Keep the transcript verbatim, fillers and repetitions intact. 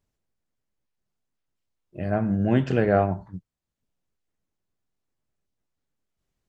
Era muito legal.